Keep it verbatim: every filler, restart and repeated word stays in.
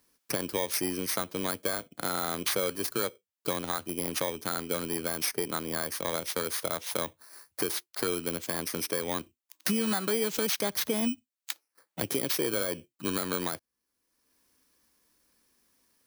ten, twelve seasons, something like that. Um, so just grew up going to hockey games all the time, going to the events, skating on the ice, all that sort of stuff. So just truly been a fan since day one. Do you remember your first Ducks game? I can't say that I remember my